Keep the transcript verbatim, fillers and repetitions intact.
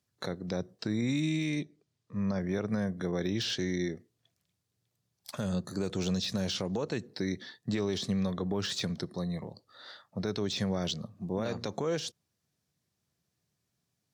когда ты, наверное, говоришь и когда ты уже начинаешь работать, ты делаешь немного больше, чем ты планировал. Вот это очень важно. Бывает да. такое, что